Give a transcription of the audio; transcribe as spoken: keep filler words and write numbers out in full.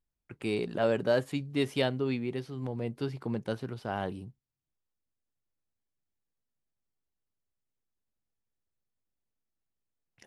porque la verdad estoy deseando vivir esos momentos y comentárselos a alguien.